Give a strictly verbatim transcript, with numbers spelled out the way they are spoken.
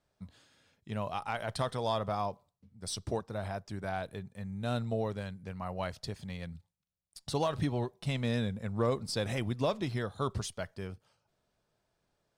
You know, I, I talked a lot about the support that I had through that, and, and none more than than my wife, Tiffany. And so a lot of people came in and, and wrote and said, hey, we'd love to hear her perspective